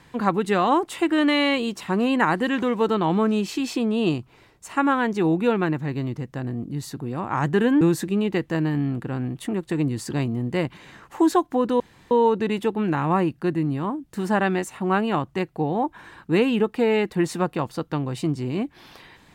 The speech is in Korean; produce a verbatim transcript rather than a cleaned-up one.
가보죠. 최근에 이 장애인 아들을 돌보던 어머니 시신이 사망한 지 오 개월 만에 발견이 됐다는 뉴스고요. 아들은 노숙인이 됐다는 그런 충격적인 뉴스가 있는데 후속 보도들이 조금 나와 있거든요. 두 사람의 상황이 어땠고 왜 이렇게 될 수밖에 없었던 것인지.